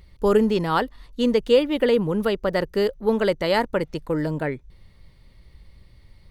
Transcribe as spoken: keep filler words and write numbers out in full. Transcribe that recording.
பொருந்தினால், இந்த கேள்விகளை முன்வைப்பதற்கு உங்களைத் தயார்படுத்திக் கொள்ளுங்கள்.